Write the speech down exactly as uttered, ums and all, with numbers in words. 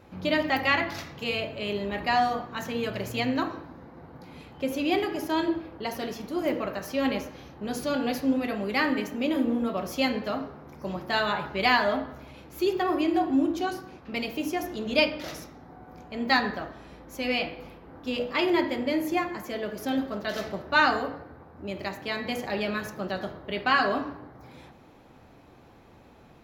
Quiero destacar que el mercado ha seguido creciendo, que si bien lo que son las solicitudes de exportaciones no, son, no es un número muy grande, es menos de un uno por ciento, como estaba esperado, sí estamos viendo muchos beneficios indirectos. En tanto, se ve que hay una tendencia hacia lo que son los contratos postpago, mientras que antes había más contratos prepago.